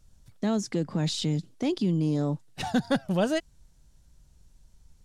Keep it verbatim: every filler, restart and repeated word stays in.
That was a good question. Thank you, Neil. Was it?